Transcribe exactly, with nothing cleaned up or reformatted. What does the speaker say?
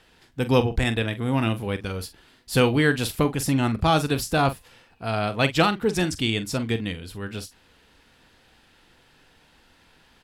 the global pandemic. We want to avoid those. So we're just focusing on the positive stuff, uh, like John Krasinski in Some Good News. We're just